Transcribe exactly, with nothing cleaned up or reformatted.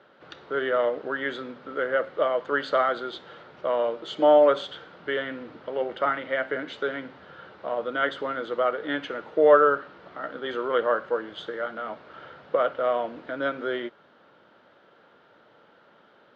The, uh, we're using, they have uh, three sizes, uh, the smallest being a little tiny half inch thing. Uh, the next one is about an inch and a quarter. Uh, these are really hard for you to see, I know. But, um, and then the